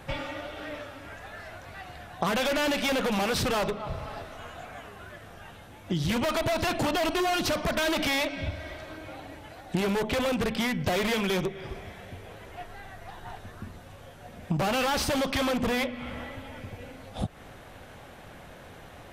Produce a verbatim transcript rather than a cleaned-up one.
అడగడానికి ఈయనకు మనసు రాదు, ఇవ్వకపోతే కుదరదు అని చెప్పడానికి ఈ ముఖ్యమంత్రికి ధైర్యం లేదు. మన రాష్ట్ర ముఖ్యమంత్రి